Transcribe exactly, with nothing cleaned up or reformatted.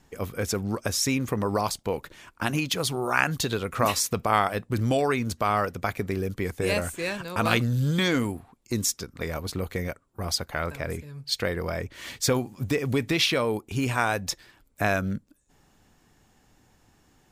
Of, it's a, a scene from a Ross book, and he just ranted it across the bar. It was Maureen's bar at the back of the Olympia Theatre. Yes, yeah, no, and well. I knew instantly I was looking at Ross O'Carroll Kelly straight away. So th- with this show, he had um,